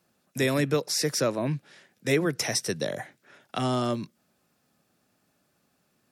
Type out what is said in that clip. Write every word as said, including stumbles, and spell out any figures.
They only built six of them. They were tested there. Um,